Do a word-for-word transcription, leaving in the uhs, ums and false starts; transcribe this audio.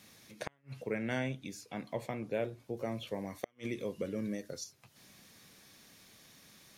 Mikan Kurenai is an orphaned girl who comes from a family of balloon makers.